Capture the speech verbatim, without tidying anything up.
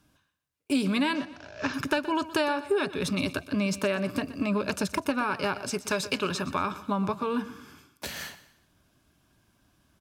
ihminen tai kuluttaja hyötyisi niitä, niistä ja niiden, niin kuin, että se olisi kätevää ja sitten se olisi edullisempaa lompakolle.